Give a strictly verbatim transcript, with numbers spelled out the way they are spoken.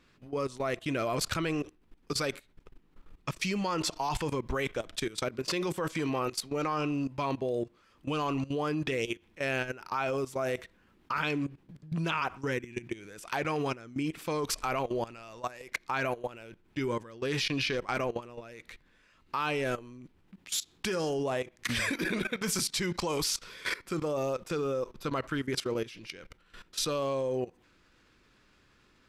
was like, you know, I was coming, it was like a few months off of a breakup too. So I'd been single for a few months, went on Bumble, went on one date, and I was like, I'm not ready to do this. I don't want to meet folks. I don't want to like, I don't want to do a relationship. I don't want to like, I am still like, this is too close to the, to the, to my previous relationship. So